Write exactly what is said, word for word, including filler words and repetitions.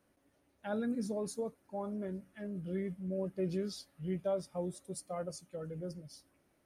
Alan is also a conman and remortgages Rita's house to start a security business.